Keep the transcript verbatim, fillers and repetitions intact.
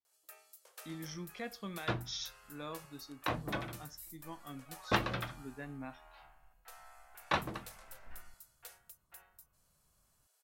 Il joue quatre matchs lors de ce tournoi, inscrivant un but contre le Danemark.